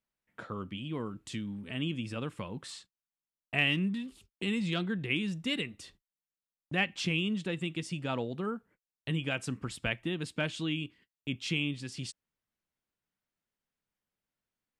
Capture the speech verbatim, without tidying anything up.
Kirby or to any of these other folks, and in his younger days didn't. That changed, I think, as he got older and he got some perspective. Especially, it changed as he